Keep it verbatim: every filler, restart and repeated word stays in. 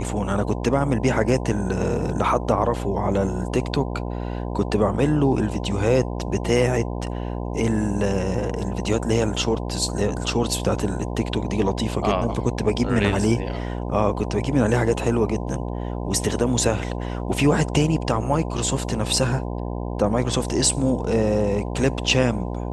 التليفون. انا كنت بعمل بيه حاجات ال- لحد اعرفه على التيك توك. كنت بعمل له الفيديوهات بتاعه ال- الفيديوهات اللي هي الشورتس اللي هي الشورتس بتاعت ال- التيك توك دي لطيفة جدا، اه، فكنت بجيب من الريلز عليه. دي، اه. اه كنت بجيب من عليه حاجات حلوة جدا واستخدامه سهل. وفي واحد تاني بتاع مايكروسوفت نفسها، بتاع مايكروسوفت اسمه آه كليب تشامب.